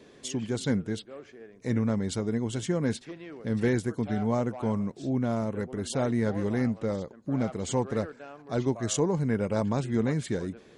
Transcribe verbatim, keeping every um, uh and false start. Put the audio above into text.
subyacentes en una mesa de negociaciones, en vez de continuar con una represalia violenta una tras otra, algo que solo generará más violencia y